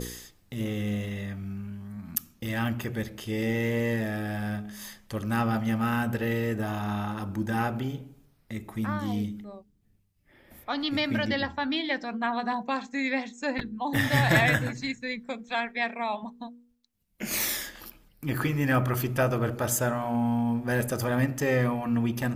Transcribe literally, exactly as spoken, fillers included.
e, e anche perché eh, tornava mia madre da Abu Dhabi e Ah, quindi, ecco. Ogni e membro quindi della famiglia tornava da una parte diversa del mondo e avete deciso di incontrarvi a Roma. E quindi ne ho approfittato per passare un... Beh, è stato veramente un weekend